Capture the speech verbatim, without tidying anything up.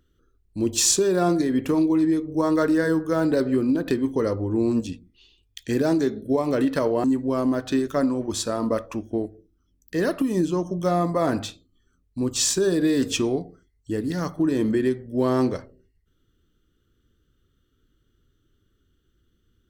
Mu kiseera ng'ebitongole by'eggwanga lya Uganda byonna tebikola bulungi era ng'eggwanga litawaanyibwa amateeka n'obusambattuko, era tuyinza okugamba nti mu kiseera ekyo yali akulembera eggwanga.